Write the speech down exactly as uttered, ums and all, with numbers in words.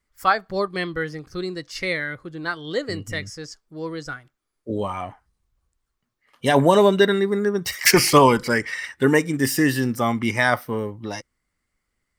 Five board members, including the chair, who do not live in mm-hmm. Texas, will resign. Wow. Yeah, one of them didn't even live in Texas, so it's like they're making decisions on behalf of like